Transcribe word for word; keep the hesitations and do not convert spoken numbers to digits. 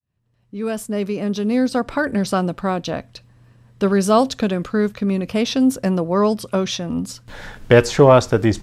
U S Navy engineers are partners on the project. The result could improve communications in the world's oceans. Bets show us that these